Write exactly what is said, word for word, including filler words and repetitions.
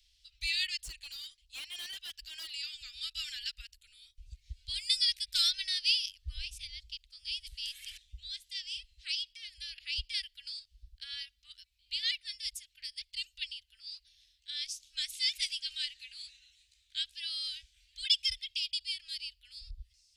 Beard வச்சிருக்கணும், என்ன நல்லா பாத்துக்கணும் இல்லையோ உங்க அம்மா அப்பாவை நல்லா பாத்துக்கணும். பொண்ணுங்களுக்கு காமனாவே பாய்ஸ் எல்லாரும் கேட்டுக்கோங்க, இது பேசிக். மோஸ்டாவே ஹைட்டா இருந்தா ஹைட்டா இருக்கணும், பியர்ட் வந்து வச்சிருக்க கூடாது, ட்ரிம் பண்ணிருக்கணும், மசில்ஸ் அதிகமா இருக்கணும், அப்புறம் பிடிக்கிறதுக்கு டெடி பியர் மாதிரி இருக்கணும்.